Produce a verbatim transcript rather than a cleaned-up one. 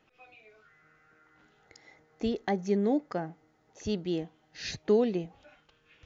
ты одинока тебе что ли